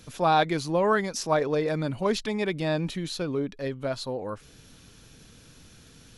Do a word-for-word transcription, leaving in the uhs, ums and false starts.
flag is lowering it slightly and then hoisting it again to salute a vessel or